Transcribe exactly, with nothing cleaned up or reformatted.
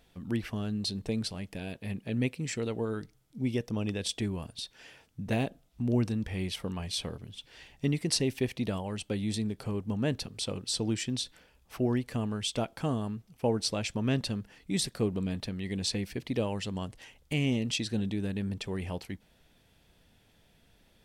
refunds and things like that, and, and making sure that we're we get the money that's due us. That more than pays for my service. And you can save fifty dollars by using the code MOMENTUM. So solutions for ecommerce.com forward slash momentum. Use the code momentum. You're going to save fifty dollars a month, and she's going to do that inventory health report.